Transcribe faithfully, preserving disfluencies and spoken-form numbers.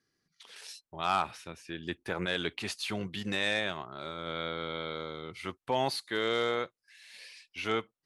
Ah, ça c'est l'éternelle question binaire. Euh, je pense que je